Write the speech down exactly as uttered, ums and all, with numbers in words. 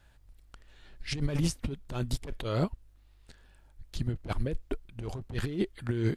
J'ai ma liste d'indicateurs qui me permettent de repérer le